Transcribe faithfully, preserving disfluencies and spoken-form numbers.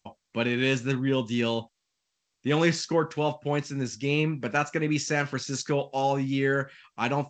but it is the real deal. They only scored twelve points in this game, but that's going to be San Francisco all year. I don't